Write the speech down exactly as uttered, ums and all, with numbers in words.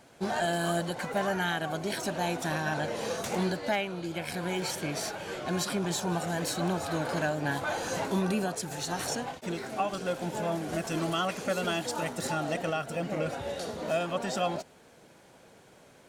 Uh, de kapellenaren wat dichterbij te halen om de pijn die er geweest is en misschien bij sommige mensen nog door corona, om die wat te verzachten. Vind ik altijd leuk om gewoon met de normale kapellenaar in gesprek te gaan, lekker laagdrempelig. Uh, wat is er allemaal